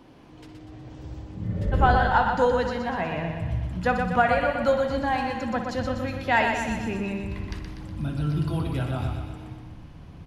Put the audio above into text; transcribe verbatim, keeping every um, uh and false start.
तो फादर अब दो बजे नहाए हैं, जब बड़े लोग दो बजे नहाएंगे तो बच्चे तो फिर क्या ही सीखेंगे। मैं जल्दी कोर्ट गया था।